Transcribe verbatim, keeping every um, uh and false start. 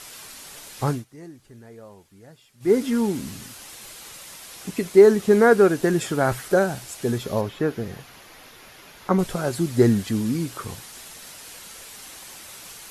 آن دل که نیابیش بجوی. او که دل که نداره، دلش رفته است، دلش عاشقه، اما تو از او دلجویی کن.